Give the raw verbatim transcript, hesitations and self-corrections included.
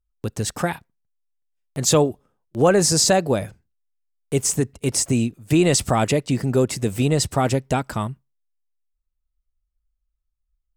with this crap. And so what is the segue? It's the it's the Venus Project. You can go to the venus project dot com.